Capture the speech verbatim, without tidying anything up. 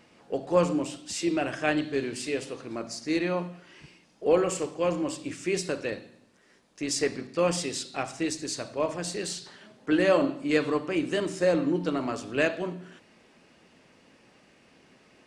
Ο κόσμος σήμερα χάνει περιουσία στο χρηματιστήριο, όλος ο κόσμος υφίσταται τις επιπτώσεις αυτής της απόφασης. Πλέον οι Ευρωπαίοι δεν θέλουν ούτε να μας βλέπουν.